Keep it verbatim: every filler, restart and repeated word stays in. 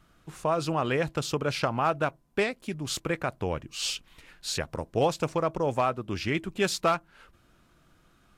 faz um alerta sobre a chamada P E C dos precatórios. Se a proposta for aprovada do jeito que está,